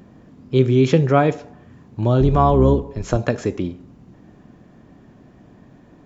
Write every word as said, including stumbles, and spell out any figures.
Aviation Drive Merlimau Road and Suntec City